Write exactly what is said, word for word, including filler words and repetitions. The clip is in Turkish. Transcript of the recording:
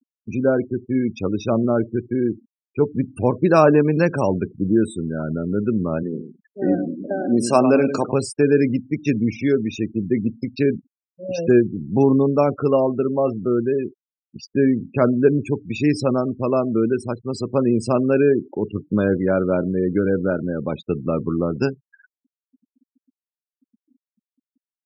öğrenciler kötü, çalışanlar kötü. Çok bir torpil aleminde kaldık biliyorsun yani, anladın mı? Hani evet, evet. insanların kapasiteleri gittikçe düşüyor bir şekilde, gittikçe evet. işte burnundan kıl aldırmaz böyle, işte kendilerini çok bir şey sanan falan böyle saçma sapan insanları oturtmaya, yer vermeye, görev vermeye başladılar buralarda.